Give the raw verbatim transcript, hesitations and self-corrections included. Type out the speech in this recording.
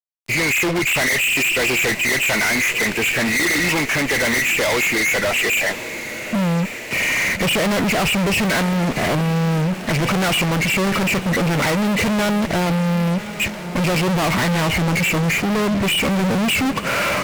sind so gut vernetzt ist, dass es halt jetzt dann anspringt. Das kann jede Übung, könnte der nächste Auslöser dafür sein. Mhm. Das erinnert mich auch so ein bisschen an, ähm, also wir kommen ja aus dem Montessori-Konzept mit unseren eigenen Kindern. Ähm, unser Sohn war auch ein Jahr auf der Montessori-Schule bis zu unserem Umzug